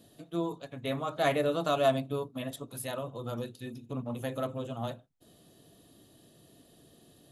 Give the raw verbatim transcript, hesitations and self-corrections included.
একটু একটা ডেমো একটা আইডিয়া দাও তো, তাহলে আমি একটু ম্যানেজ করতেছি আরো ওইভাবে, যদি কোনো মডিফাই করার প্রয়োজন হয়।